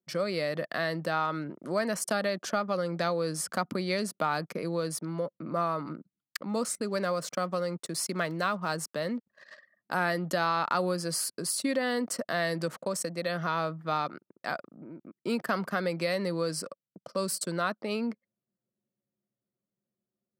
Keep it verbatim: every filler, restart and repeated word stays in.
enjoy it. And um, when I started traveling, that was a couple years back. It was mo- um, mostly when I was traveling to see my now husband. And uh, I was a, a student, and of course I didn't have um, uh, income coming in. It was close to nothing.